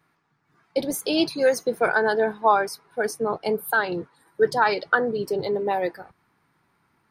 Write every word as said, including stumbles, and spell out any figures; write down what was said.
It was eight years before another horse, Personal Ensign, retired unbeaten in America.